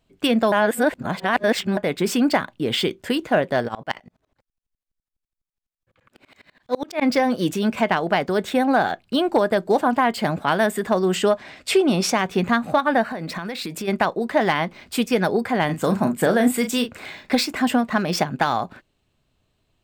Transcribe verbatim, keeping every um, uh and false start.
电动拉斯拉德什的执行长，也是 Twitter 的老板。俄乌战争已经开打五百多天了。英国的国防大臣华勒斯透露说，去年夏天他花了很长的时间到乌克兰去见了乌克兰总统泽伦斯基，可是他说他没想到